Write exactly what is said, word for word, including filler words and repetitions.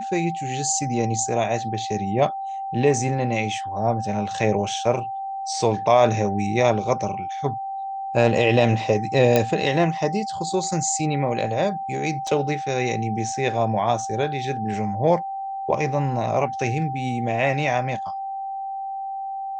فهي تجسد يعني صراعات بشرية لا زلنا نعيشها، مثلا الخير والشر، السلطة، الهوية، الغدر، الحب. الإعلام الحديث فالإعلام الحديث خصوصا السينما والألعاب يعيد توظيفها يعني بصيغة معاصرة لجذب الجمهور، وأيضا ربطهم بمعاني عميقة.